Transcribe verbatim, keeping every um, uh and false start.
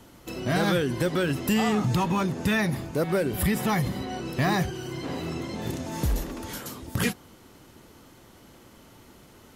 دبل دبل تي دبل تاني دبل فري ستايل. ها